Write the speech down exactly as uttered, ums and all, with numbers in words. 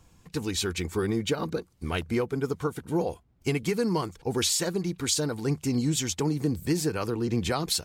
Actively searching for a new job but might be open to the perfect role. In a given month, over seventy percent of LinkedIn users don't even visit other leading job sites.